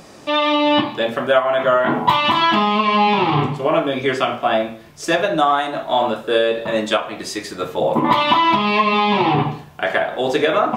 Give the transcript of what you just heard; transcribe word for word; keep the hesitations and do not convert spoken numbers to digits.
Then from there I want to go. So what I'm doing here is I'm playing seven nine on the third and then jumping to six of the fourth. Okay, all together.